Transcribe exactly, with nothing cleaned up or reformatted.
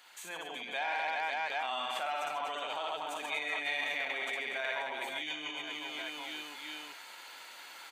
So then we'll be back. Um, shout out to my brother Huck once again. Can't wait to get back on with you.